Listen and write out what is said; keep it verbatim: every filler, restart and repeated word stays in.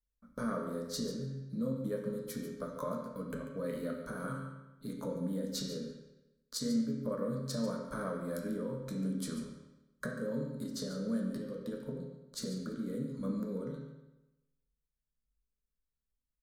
apar wiye acel nobik ni cwer pa kot odok wa i apar i kom mia acel. Ceng dhi poto cawa apar wiye aryo ki nucu. Ka dong i ceng ang'wen tiko tiko ceng dhi ryeny ma mol.